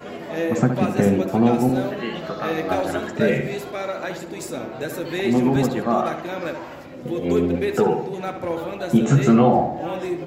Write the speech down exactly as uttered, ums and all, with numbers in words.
さっき言ったようにこのご文字とかじゃなくて、このご文字はえーといつつの